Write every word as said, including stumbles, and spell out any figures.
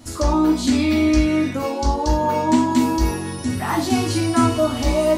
escondido, pra gente não correr